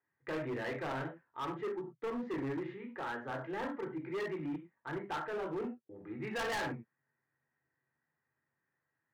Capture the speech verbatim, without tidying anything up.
त्या गिरायकान आमचे उत्तम सेवेविषयी काळजांतल्यान प्रतिक्रिया दिली आणि ताका लागून उमेदी जाले आमी.